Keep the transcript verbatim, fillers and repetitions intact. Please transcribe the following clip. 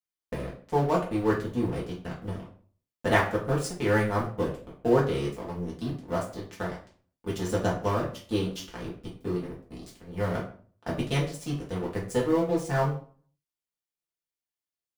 For what we were to do I did not know, but after persevering on foot for four days along the deep rusted track, which is of that large gauge type peculiar to Eastern Europe, I began to see that there were considerable sound